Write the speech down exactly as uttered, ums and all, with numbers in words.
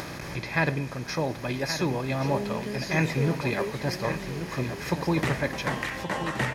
It had been controlled by Yasuo Yamamoto, an anti-nuclear Protestant from Fukui Prefecture.